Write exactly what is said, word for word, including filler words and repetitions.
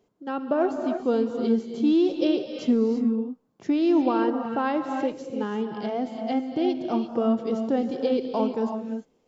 Number sequence is T eight two three one five six nine S and date of birth is twenty eight August